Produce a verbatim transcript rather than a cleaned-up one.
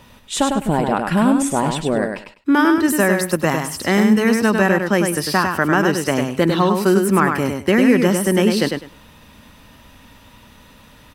Shopify.com slash work. Mom deserves the best, and there's no better place to shop for Mother's Day than Whole Foods Market. They're your destination.